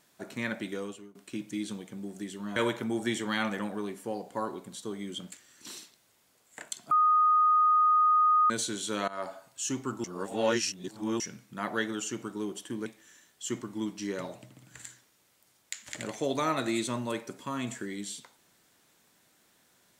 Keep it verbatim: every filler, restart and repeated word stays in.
a canopy goes. We keep these and we can move these around. Yeah, we can move these around and they don't really fall apart. We can still use them. This is uh, super glue, not regular super glue. It's too late. Super glue gel. Now to hold on to these, unlike the pine trees,